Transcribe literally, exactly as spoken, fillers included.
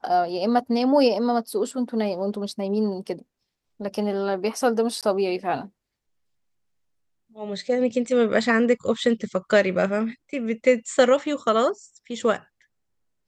آه، يا اما تناموا يا اما ما تسوقوش وانتوا نايم وانتوا مش نايمين كده. لكن اللي بيحصل ده مش طبيعي فعلا. هو مشكلة انك انت ما بيبقاش عندك اوبشن تفكري بقى، فاهمة؟ انت بتتصرفي وخلاص، مفيش وقت.